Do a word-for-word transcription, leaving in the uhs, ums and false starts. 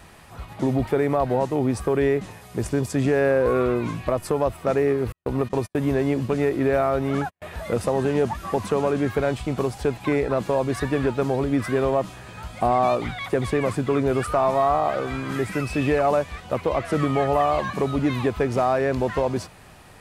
klubu, který má bohatou historii. Myslím si, že pracovat tady v tomhle prostředí není úplně ideální. Samozřejmě potřebovali by finanční prostředky na to, aby se těm dětem mohli víc věnovat a těm se jim asi tolik nedostává. Myslím si, že ale tato akce by mohla probudit v dětech zájem o to, aby